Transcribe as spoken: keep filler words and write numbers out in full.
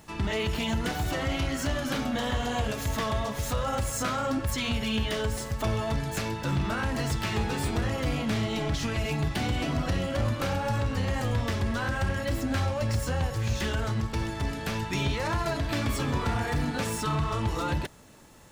Making the phases a metaphor for some tedious fault. The mind is Cuba's waning, shrinking little by little. Mine is no exception. The elegance of writing a song like